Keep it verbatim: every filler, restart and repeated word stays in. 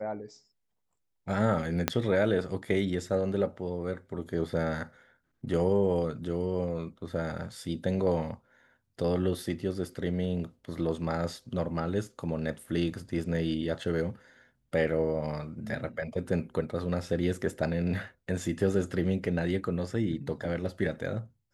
reales. Ah, en hechos reales, ok, ¿y esa dónde la puedo ver? Porque, o sea, yo, yo, o sea, sí tengo todos los sitios de streaming, pues los más normales, como Netflix, Disney y H B O, pero de Mm. repente te encuentras unas series que están en, en sitios de streaming que nadie conoce y toca verlas pirateadas.